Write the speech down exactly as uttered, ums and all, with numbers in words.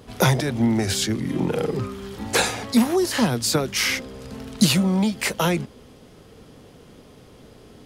I did miss you, you know. You always had such unique ideas.